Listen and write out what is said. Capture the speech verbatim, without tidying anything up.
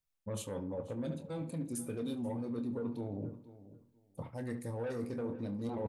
ما شاء الله. طب ما انت ممكن تستغل الموهبة دي برضو في حاجة كهواية كده وتنميها